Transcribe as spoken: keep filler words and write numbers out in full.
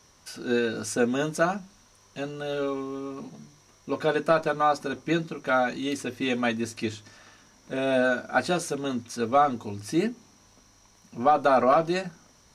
sămânța în localitatea noastră pentru ca ei să fie mai deschiși. Această sămânță va încolți, va da roade